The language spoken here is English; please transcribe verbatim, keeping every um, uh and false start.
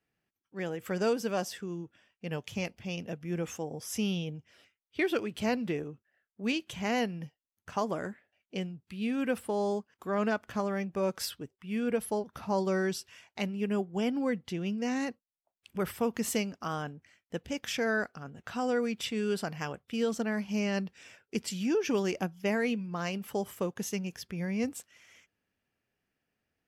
really. For those of us who, you know, can't paint a beautiful scene, here's what we can do. We can color in beautiful grown-up coloring books with beautiful colors. And, you know, when we're doing that, we're focusing on the picture, on the color we choose, on how it feels in our hand. It's usually a very mindful, focusing experience.